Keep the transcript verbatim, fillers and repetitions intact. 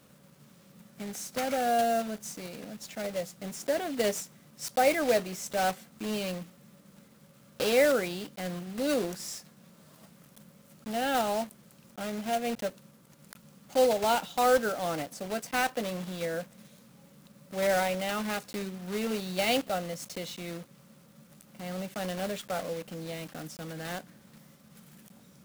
instead of, let's see, let's try this. Instead of this spiderwebby stuff being airy and loose, now I'm having to pull a lot harder on it. So what's happening here, where I now have to really yank on this tissue. Okay, let me find another spot where we can yank on some of that.